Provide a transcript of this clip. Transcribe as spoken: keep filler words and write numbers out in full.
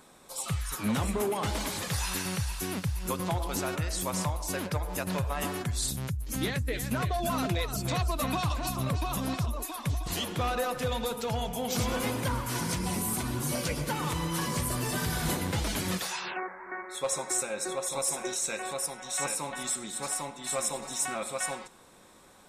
Number one. Notre entre années soixante, soixante-dix, quatre-vingts et plus. Yes, it's number one. It's top of the pop. Vite pas R T L en Torrent, bonjour. soixante-seize, soixante-dix-sept, soixante-dix, soixante-dix-huit, soixante-dix, soixante-dix-neuf, soixante.